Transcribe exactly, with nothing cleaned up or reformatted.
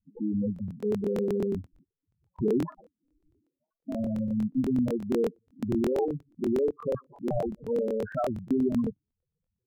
to make it better place. And even like the the world the world costs like uh, half billion